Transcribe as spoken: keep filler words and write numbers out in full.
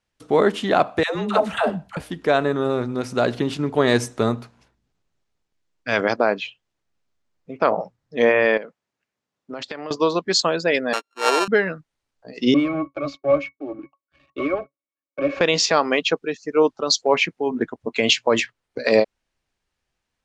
transporte e a pé não dá pra, pra ficar, né, numa, numa cidade que a gente não conhece tanto. É verdade. Então, é, nós temos duas opções aí, né? O Uber e o transporte público. Eu, preferencialmente, eu prefiro o transporte público, porque a gente pode